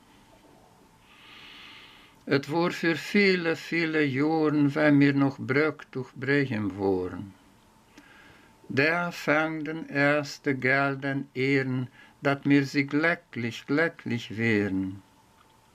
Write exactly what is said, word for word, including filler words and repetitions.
Het wordt voor viele, viele jaren wenn wir noch brück durch Brechen worden. Der fängt den erste Gelden ehren, dat mir sie glücklich, glücklich wären.